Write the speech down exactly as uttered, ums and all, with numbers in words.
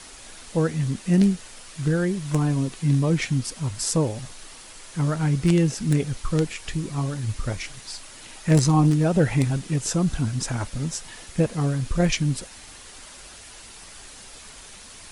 or in any very violent emotions of soul, our ideas may approach to our impressions, as on the other hand it sometimes happens that our impressions